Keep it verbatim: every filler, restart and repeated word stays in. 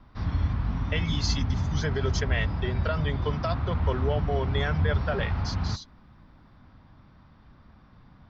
Egli si diffuse velocemente, entrando in contatto con l'Homo neanderthalensis.